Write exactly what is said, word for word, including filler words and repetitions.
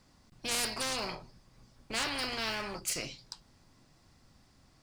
yego namwe mwaramutse